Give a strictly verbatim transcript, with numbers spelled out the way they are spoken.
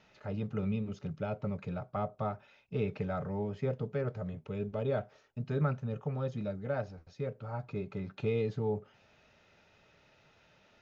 Hay siempre los mismos, que el plátano, que la papa, eh, que el arroz, ¿cierto? Pero también puedes variar. Entonces mantener como eso y las grasas, ¿cierto? Ah, que, que el queso,